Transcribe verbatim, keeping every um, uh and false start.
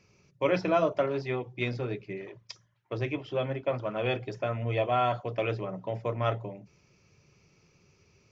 Por ese lado, tal vez yo pienso de que los equipos sudamericanos van a ver que están muy abajo, tal vez se van a conformar con,